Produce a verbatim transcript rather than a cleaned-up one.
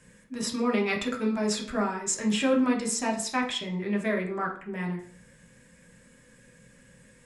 This morning I took them by surprise and showed my dissatisfaction in a very marked manner.